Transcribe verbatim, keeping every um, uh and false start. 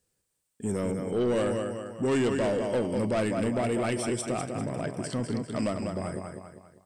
You know, or worry about, oh, nobody nobody likes your stock. I'm not like this company. I'm not going to buy it.